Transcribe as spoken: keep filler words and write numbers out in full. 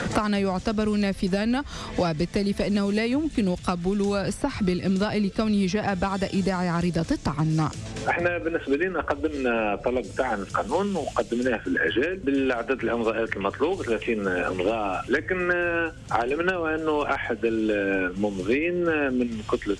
كان يعتبر نافذا، وبالتالي فإنه لا يمكن قبول سحب الإمضاء لكونه جاء بعد إيداع عريضة الطعن. احنا بالنسبة لنا قدمنا طلب طعن القانون وقدمناه في الأجال بالعدد الإمضاءات المطلوب ثلاثين إمضاء، لكن علمنا وأنه أحد الممضين من كتلة